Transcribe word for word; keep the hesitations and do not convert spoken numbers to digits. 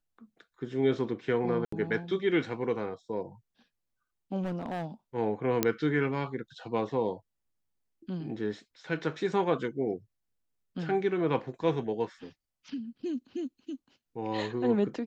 그 중에서도 기억나는 게 어. 메뚜기를 잡으러 다녔어. 어머나, 어. 어, 그러면 메뚜기를 막 이렇게 잡아서 응. 이제 시- 살짝 씻어가지고 응. 참기름에다 볶아서 먹었어. 와, 아니, 그거 그, 메뚜기